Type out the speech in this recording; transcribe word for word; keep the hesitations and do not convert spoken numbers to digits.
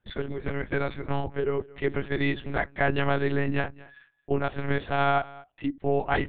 sois muy cerveceras o no, pero ¿qué preferís? ¿Una caña madrileña? ¿Una cerveza tipo I